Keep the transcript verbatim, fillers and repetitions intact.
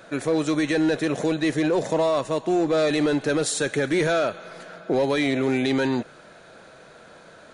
الفوز بجنة الخلد في الأخرى، فطوبى لمن تمسك بها وويل لمن